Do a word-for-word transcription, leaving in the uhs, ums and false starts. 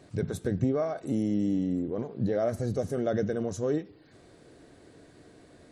de perspectiva y, bueno, llegar a esta situación en la que tenemos hoy